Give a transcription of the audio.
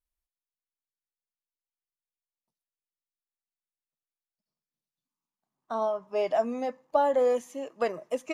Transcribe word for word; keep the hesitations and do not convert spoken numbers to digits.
A ver, a mí me parece, bueno, es que